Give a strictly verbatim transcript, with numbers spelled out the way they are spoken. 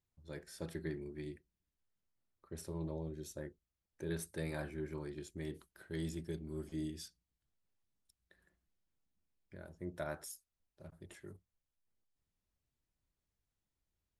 It was like such a great movie. Christopher Nolan just like did his thing as usual. He just made crazy good movies. Yeah, I think that's definitely true.